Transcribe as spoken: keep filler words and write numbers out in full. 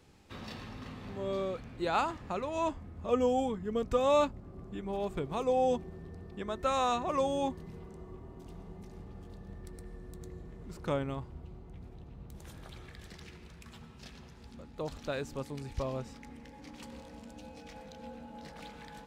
Äh, ja? Hallo? Hallo? Jemand da? Wie im Horrorfilm. Hallo? Jemand da? Hallo? Ist keiner. Doch, da ist was Unsichtbares.